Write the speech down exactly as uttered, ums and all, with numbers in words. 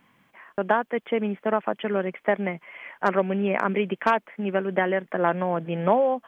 Odată ce Ministerul Afacerilor Externe al României am ridicat nivelul de alertă la nouă din nou,